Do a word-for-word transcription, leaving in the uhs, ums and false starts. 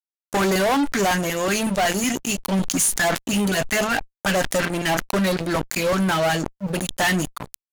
Napoleón planeó invadir y conquistar Inglaterra para terminar con el bloqueo naval británico.